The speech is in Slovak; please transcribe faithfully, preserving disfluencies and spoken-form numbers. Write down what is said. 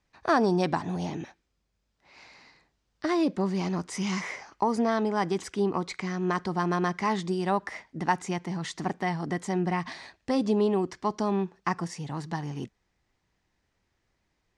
Ani nebanujem. Aj po Vianociach oznámila detským očkám Matová mama každý rok dvadsiateho štvrtého decembra päť minút potom, ako si rozbalili.